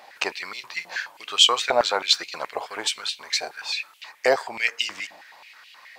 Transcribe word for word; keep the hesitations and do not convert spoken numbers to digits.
και τη μύτη, ούτως ώστε να ζαλιστεί και να προχωρήσουμε στην εξέταση. Έχουμε ήδη